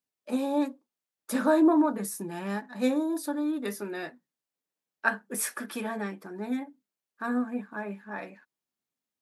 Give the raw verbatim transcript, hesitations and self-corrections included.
ええ、じゃがいももですね。へえ、それいいですね。あ、薄く切らないとね。はいはいはい。